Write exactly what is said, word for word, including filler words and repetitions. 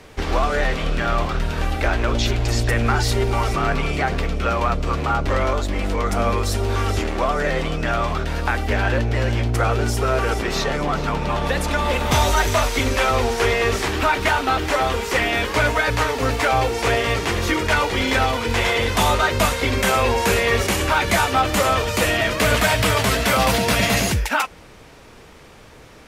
You already know, got no cheek to spend my shit, more money I can blow. I put my bros before hoes. You already know, I got a million problems, but a bitch ain't want no more. Let's go! And all I fucking know is I got my bros, and wherever we're going, you know we own it. All I fucking know is I got my bros, and wherever we're going